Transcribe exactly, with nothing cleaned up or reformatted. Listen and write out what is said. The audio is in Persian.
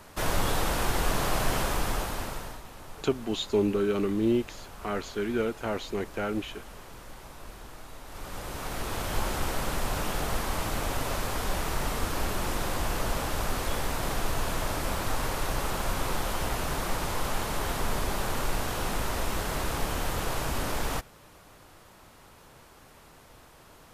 تو بوستون داینامیکس هر سری داره ترسناکتر میشه.